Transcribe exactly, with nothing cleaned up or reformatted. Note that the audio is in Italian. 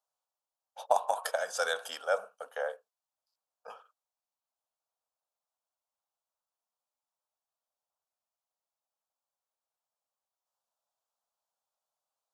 Okay, serial killer, okay.